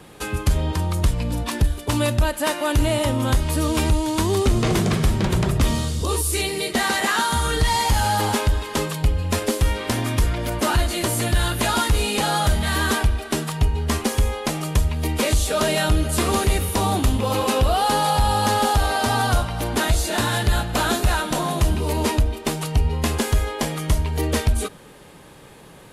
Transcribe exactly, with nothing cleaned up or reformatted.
umepata kwa neema tu. Usinidharau leo kwa jinsi unavyoniona, kesho ya mtu ni fumbo, maisha anapanga Mungu.